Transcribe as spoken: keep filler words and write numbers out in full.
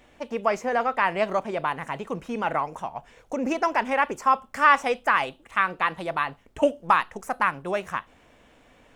กิฟต์วอยเชอร์แล้วก็การเรียกรถพยาบาลนะคะที่คุณพี่มาร้องขอคุณพี่ต้องการให้รับผิดชอบค่าใช้จ่ายทางการพยาบาลทุกบาททุกสตางค์ด้วยค่ะ